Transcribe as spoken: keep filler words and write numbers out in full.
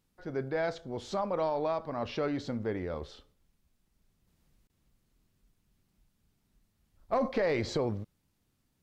to the desk, we'll sum it all up, and I'll show you some videos. Okay, so